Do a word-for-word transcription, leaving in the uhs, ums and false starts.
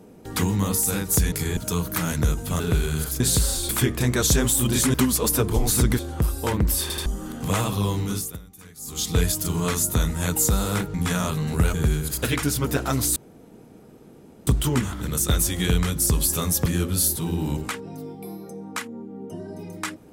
Du machst seit zehn, gibt doch keine Palle. Ich fick Henker, schämst du dich nicht, du's aus der Bronze ge... Und warum ist dein Text so schlecht? Du hast dein Herz seit Jahren Rap. Erregt es mit der Angst zu tun, denn das einzige mit Substanzbier bist du.